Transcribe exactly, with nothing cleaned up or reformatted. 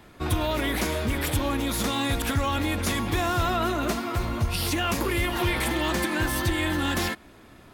Которых никто не знает, кроме тебя. Я привыкну отрасти.